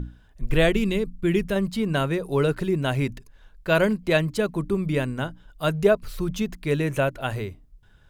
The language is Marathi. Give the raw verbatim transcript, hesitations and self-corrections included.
ग्रॅडीने पीडितांची नावे ओळखली नाहीत कारण त्यांच्या कुटुंबीयांना अद्याप सूचित केले जात आहे.